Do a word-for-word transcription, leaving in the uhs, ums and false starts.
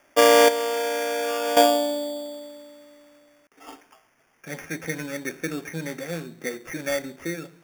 Thanks for tuning in to Fiddle Tune a Day, Day two ninety-two.